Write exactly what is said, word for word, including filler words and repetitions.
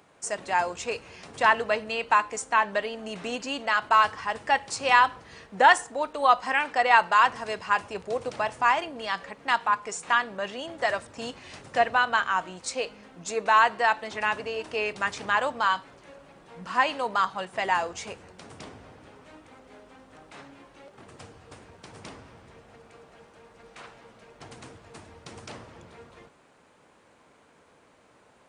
સર્જાયો છે. ચાલુ મહિને પાકિસ્તાન મરીનની બીજી નાપાક હરકત છે આ. દસ બોટો અપહરણ કર્યા બાદ હવે ભારતીય બોટ ઉપર ફાયરિંગની આ ઘટના પાકિસ્તાન મરીન તરફથી કરવામાં આવી છે. જે બાદ આપણે જણાવી દઈએ કે માછીમારોમાં ભયનો માહોલ ફેલાયો છે.